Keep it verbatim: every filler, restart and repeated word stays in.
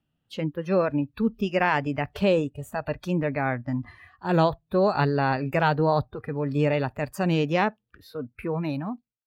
cento giorni, tutti i gradi da K, che sta per kindergarten, all'otto, al grado otto, che vuol dire la terza media, più o meno,